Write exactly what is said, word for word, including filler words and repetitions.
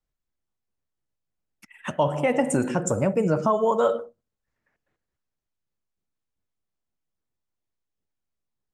OK，这样子它怎样变成泡沫的？